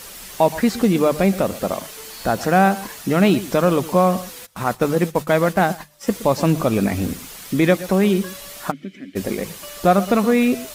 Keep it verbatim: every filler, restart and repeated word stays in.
Office को जीवा पई तरतर ता छड़ा जणे इतर लोक हाथ धरी पकाइबाटा से पसंद करले नहीं। विरक्त होई हाथ छाटी देले। तरतर होई